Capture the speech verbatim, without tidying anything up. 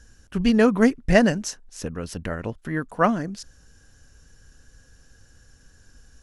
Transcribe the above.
'Twould be no great penance, said Rosa Dartle, for your crimes.